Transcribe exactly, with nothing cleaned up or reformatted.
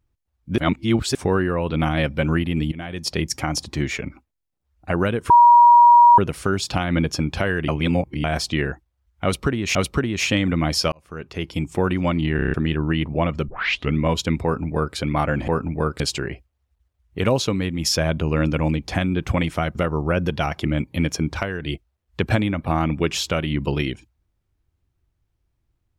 I'm a four-year-old and I have been reading the United States Constitution. I read it for, for the first time in its entirety last year. I was pretty I was pretty ashamed of myself for it taking forty-one years for me to read one of the most important works in modern important work history. It also made me sad to learn that only ten to twenty-five have ever read the document in its entirety, depending upon which study you believe.